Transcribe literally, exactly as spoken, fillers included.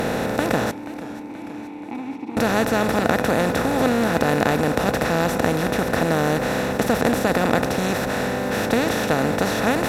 Unterhaltsam von aktuellen Touren, hat einen eigenen Podcast, einen YouTube-Kanal, ist auf Instagram aktiv. Stillstand, das scheint